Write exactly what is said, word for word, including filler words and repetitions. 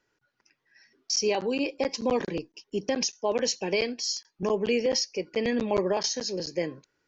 Si avui ets molt ric i tens pobres parents, no oblides que tenen molt grosses les dents.